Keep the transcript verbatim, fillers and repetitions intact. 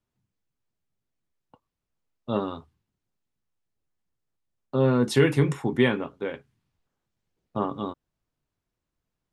嗯呃，其实挺普遍的，对，嗯嗯。